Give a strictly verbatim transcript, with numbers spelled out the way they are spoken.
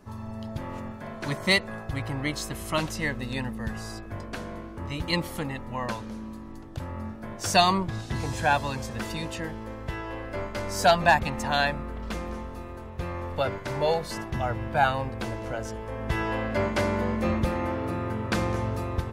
With it, we can reach the frontier of the universe, the infinite world. Some can travel into the future, some back in time, but most are bound in the present.